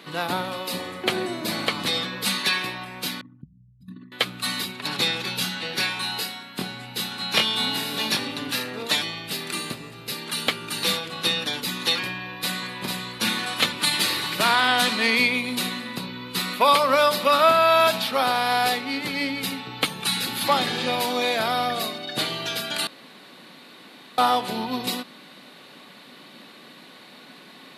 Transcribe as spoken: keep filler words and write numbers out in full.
now. Trying, forever trying, find your way out. I would.